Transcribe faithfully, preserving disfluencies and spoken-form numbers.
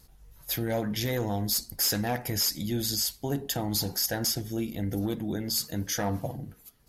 Throughout Jailons, Xenakis uses split tones extensively in the woodwinds and trombone.